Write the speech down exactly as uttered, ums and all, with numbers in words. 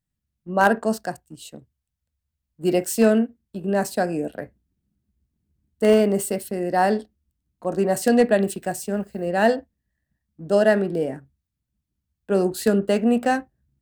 Marcos Castillo. Dirección: Ignacio Aguirre. T N C Federal, Coordinación de Planificación General, Dora Milea. Producción técnica,